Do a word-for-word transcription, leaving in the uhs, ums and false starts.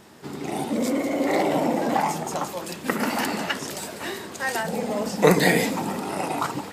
Hij laat niet los.